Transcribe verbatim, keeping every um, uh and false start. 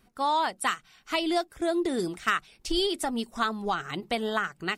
ก็จะให้เลือกเครื่องดื่มค่ะที่จะมีความหวานเป็นหลักนะ